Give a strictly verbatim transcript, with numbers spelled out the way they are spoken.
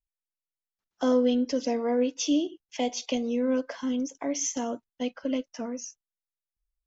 Owing to their rarity, Vatican euro coins are sought by collectors.